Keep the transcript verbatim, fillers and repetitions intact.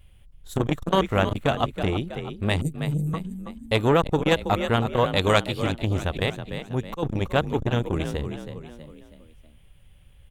ছবিখনত ৰাধিকা আপ্তেই মেহক এগ'ৰাফোবিয়াত আক্ৰান্ত এগৰাকী শিল্পী হিচাপে মুখ্য ভূমিকাত অভিনয় কৰিছে।